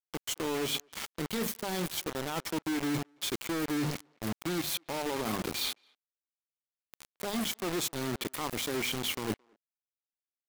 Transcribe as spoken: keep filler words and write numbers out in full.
stores and give thanks for the natural beauty, security, and peace all around us. Thanks for listening to Conversations from a